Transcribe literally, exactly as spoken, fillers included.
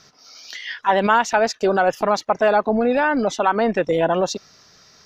Además, sabes que una vez formas parte de la comunidad, no solamente te llegarán los